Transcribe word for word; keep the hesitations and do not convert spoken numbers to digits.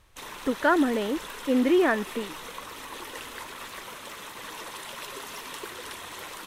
तुका म्हणे इंद्रियांसी